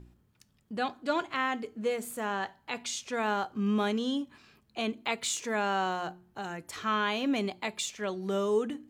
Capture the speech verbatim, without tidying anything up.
Don't don't add this uh, extra money and extra uh, time and extra load